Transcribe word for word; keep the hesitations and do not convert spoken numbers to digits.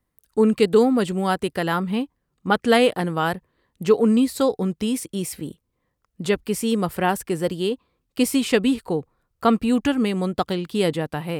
ان کے دو مجموعات کلام ہیں مطلع انوار جو انیس سو انتیس عیسوی جب کسی مفراس کے ذریعے کسی شبیہہ کو کمپیوٹر میں منتقل کیا جاتا ہے ۔